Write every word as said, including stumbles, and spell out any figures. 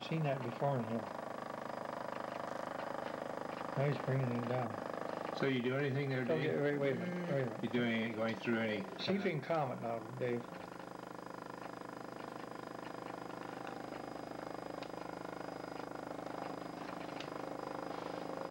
Seen that before in here. Now he's bringing him down. So you do anything there, Dave? Okay, wait, wait a minute. Wait a minute. You doing going through any? See if you can comment now, Dave.